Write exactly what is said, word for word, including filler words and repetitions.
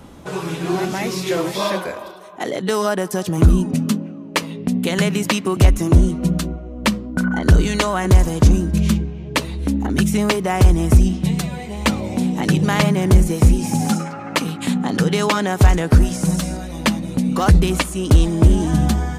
My maestro, sugar. I let the water touch my knee. Can't let these people get to me. I know you know I never drink. I'm mixing with that N S E. I need my enemies to cease. I know they wanna find a crease. God they see in me.